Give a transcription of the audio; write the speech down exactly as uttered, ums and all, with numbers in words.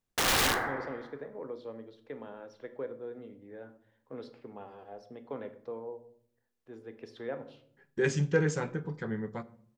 No, los amigos que tengo, los amigos que más recuerdo de mi vida, con los que más me conecto desde que estudiamos. Es interesante porque a mí me pasa.